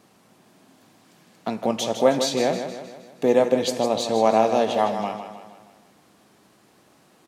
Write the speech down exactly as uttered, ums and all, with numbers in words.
En conseqüència, Pere presta la seua arada a Jaume.